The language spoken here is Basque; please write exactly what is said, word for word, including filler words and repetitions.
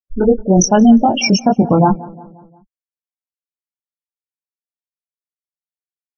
produktuen salmenta sustatuko da.